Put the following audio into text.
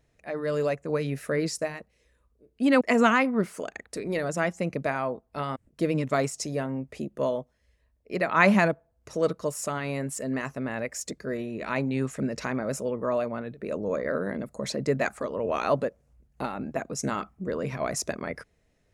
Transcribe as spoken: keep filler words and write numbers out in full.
I really like the way you phrased that. You know, as I reflect, you know, as I think about um, giving advice to young people, you know, I had a political science and mathematics degree. I knew from the time I was a little girl I wanted to be a lawyer. And of course, I did that for a little while, but um, that was not really how I spent my career.